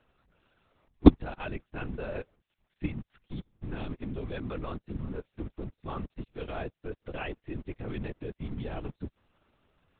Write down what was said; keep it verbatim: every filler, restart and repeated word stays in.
Unter Alexander Zinsky nahm im November neunzehnhundertfünfundzwanzig bereits das dreizehnte Kabinett der sieben Jahre zu.